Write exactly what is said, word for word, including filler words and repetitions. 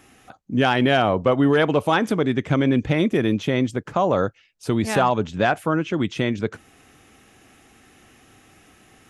Yeah, I know. But we were able to find somebody to come in and paint it and change the color. So we yeah. salvaged that furniture. We changed the